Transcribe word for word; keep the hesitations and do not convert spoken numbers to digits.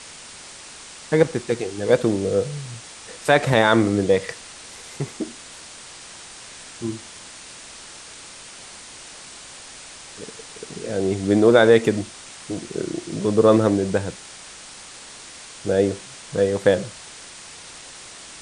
حاجة بتتاكل، نبات و... فاكهة يا عم من الآخر. مم. يعني بنقول عليها كده، جدرانها من الذهب. أيوه. أيوه فعلا.